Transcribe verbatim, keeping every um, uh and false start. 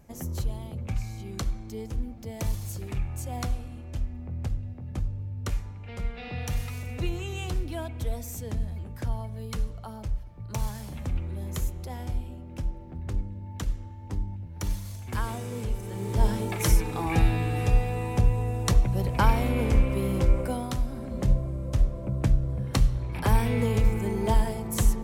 has changed, you didn't dare to take. Being your dresser and cover you up, my mistake. I'll leave the lights on, but I will be gone. I leave the lights